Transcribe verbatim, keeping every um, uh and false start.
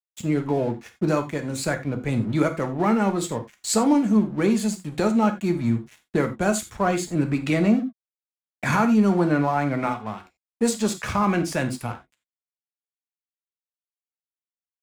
your gold without getting a second opinion. You have to run out of the store. Someone who raises, who does not give you their best price in the beginning, how do you know when they're lying or not lying? This is just common sense time.